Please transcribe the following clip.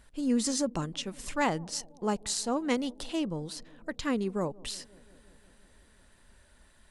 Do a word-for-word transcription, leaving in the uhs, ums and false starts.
He uses a bunch of threads, like so many cables or tiny ropes.